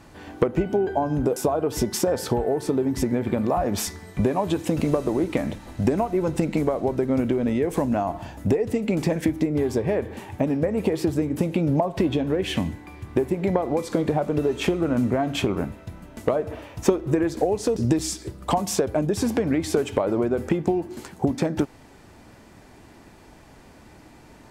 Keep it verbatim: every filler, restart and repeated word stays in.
But people on the side of success who are also living significant lives, they're not just thinking about the weekend. They're not even thinking about what they're going to do in a year from now. They're thinking ten, fifteen years ahead. And in many cases, they're thinking multi-generational. They're thinking about what's going to happen to their children and grandchildren, right? So there is also this concept, and this has been researched, by the way, that people who tend to